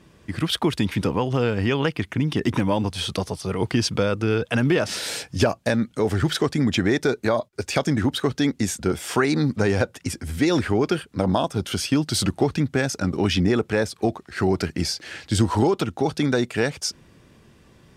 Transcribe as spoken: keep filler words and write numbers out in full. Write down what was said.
Die groepskorting, ik vind dat wel uh, heel lekker klinken. Ik neem aan dat, dus dat dat er ook is bij de N M B S. Ja, en over groepskorting moet je weten, ja, het gat in de groepskorting is de frame dat je hebt is veel groter naarmate het verschil tussen de kortingprijs en de originele prijs ook groter is. Dus hoe groter de korting dat je krijgt,